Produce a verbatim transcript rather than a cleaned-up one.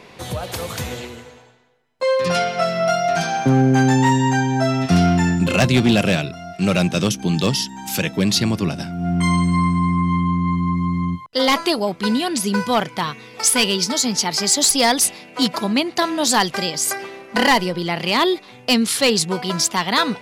cuatro G. Ràdio Vila-real, noranta-dos punt dos, freqüència modulada. La teua opinió ens importa. Segueix-nos en xarxes socials i comenta amb nosaltres. Ràdio Vila-real en Facebook, Instagram